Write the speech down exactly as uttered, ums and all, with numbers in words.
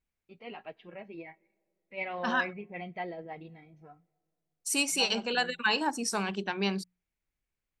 y te la apachurras y ya. Pero Ajá, es diferente a las de harina, eso. sí, sí, es Vamos que las de con, maíz así son aquí también.